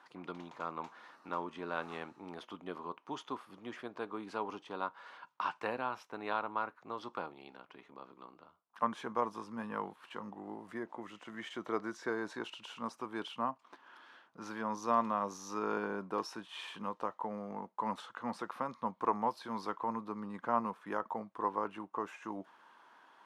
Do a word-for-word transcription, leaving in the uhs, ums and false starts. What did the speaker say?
takim dominikanom na udzielanie studniowych odpustów w Dniu Świętego ich założyciela, a teraz ten jarmark no zupełnie inaczej chyba wygląda. On się bardzo zmieniał w ciągu wieków. Rzeczywiście tradycja jest jeszcze trzynastowieczna, związana z dosyć no, taką konsekwentną promocją zakonu dominikanów, jaką prowadził Kościół